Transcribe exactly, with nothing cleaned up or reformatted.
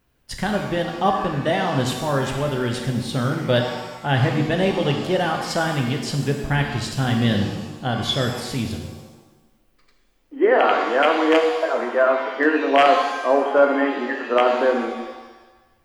It's kind of been up and down as far as weather is concerned, but uh, have you been able to get outside and get some good practice time in uh, to start the season? Yeah, yeah, we have. We got here in the last oh seven, eight years that I've been